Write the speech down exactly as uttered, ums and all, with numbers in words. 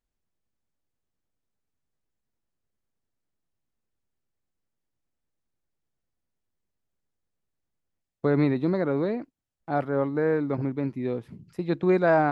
Pues mire, yo me gradué alrededor del dos mil veintidós. Sí, yo tuve la,